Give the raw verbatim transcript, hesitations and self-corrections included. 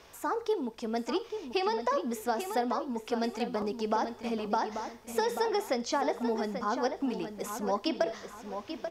असम के मुख्यमंत्री हेमंता बिस्वा शर्मा मुख्यमंत्री बनने के बाद पहली बार सरसंघ संचालक मोहन भागवत मिले। इस मौके पर